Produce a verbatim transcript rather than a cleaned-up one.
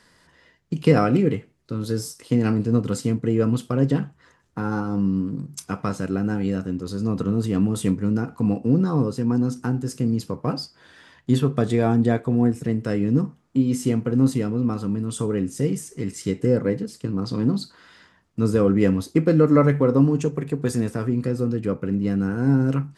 y quedaba libre. Entonces, generalmente nosotros siempre íbamos para allá a, mm, a pasar la Navidad. Entonces, nosotros nos íbamos siempre una, como una o dos semanas antes que mis papás. Y sus papás llegaban ya como el treinta y uno y siempre nos íbamos más o menos sobre el seis el siete de Reyes, que es más o menos, nos devolvíamos. Y pues lo, lo recuerdo mucho porque pues en esta finca es donde yo aprendí a nadar,